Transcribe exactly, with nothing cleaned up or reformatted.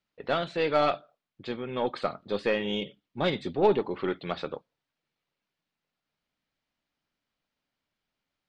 男性が自分の奥さん、女性に毎日暴力を振るってましたと。